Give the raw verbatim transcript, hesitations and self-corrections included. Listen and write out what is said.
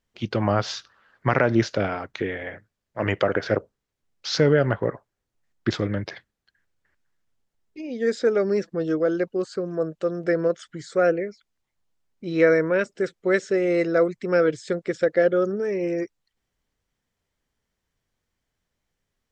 poquito más, más realista que, a mi parecer, se vea mejor visualmente. Y yo hice lo mismo, yo igual le puse un montón de mods visuales y además después eh, la última versión que sacaron, eh,